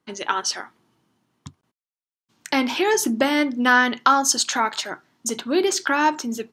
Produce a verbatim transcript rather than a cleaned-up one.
in the answer. And here's the band nine answer structure that we described in the